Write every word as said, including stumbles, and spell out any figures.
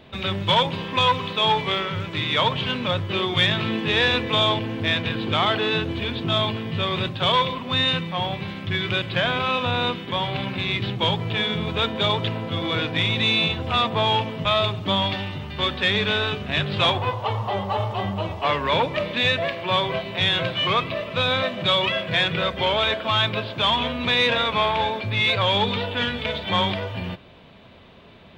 And the boat floats over the ocean, but the wind did blow, and it started to snow. So the toad went home to the telephone. He spoke to the goat, who was eating a bowl of bones, potatoes, and soap. A rope did float and hooked the goat, and the boy climbed the stone made of O's. The O's turned to smoke.